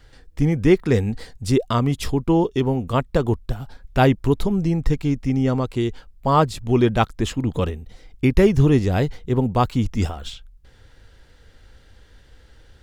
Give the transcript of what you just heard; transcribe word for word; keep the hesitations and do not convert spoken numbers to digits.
তিনি দেখলেন যে আমি ছোট এবং গাঁট্টাগোট্টা, তাই প্রথম দিন থেকেই তিনি আমাকে পাজ বলে ডাকতে শুরু করেন। এটাই ধরে যায় এবং বাকি ইতিহাস।